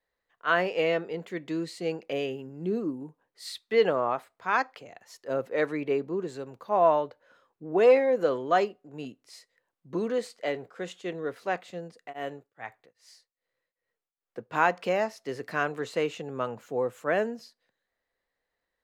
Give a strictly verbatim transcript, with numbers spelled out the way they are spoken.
I am introducing a new spin-off podcast of Everyday Buddhism called Where the Light Meets, Buddhist and Christian Reflections and Practice. The podcast is a conversation among four friends